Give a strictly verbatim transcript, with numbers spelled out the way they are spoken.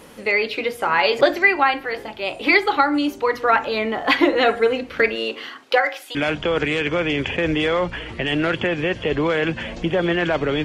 very true to size. Let's rewind for a second. Here's the Harmony Sports Bra in a really pretty dark sea. El alto riesgo de incendio en el norte de Teruel y también en la provincia